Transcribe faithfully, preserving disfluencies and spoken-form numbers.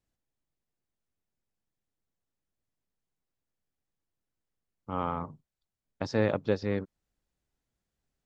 हाँ। ऐसे अब जैसे